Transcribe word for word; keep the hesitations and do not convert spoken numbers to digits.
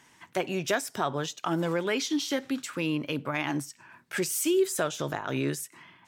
that you just published on the relationship between a brand's perceived social values